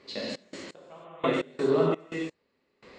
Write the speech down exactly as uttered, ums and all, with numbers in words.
The problem is to run this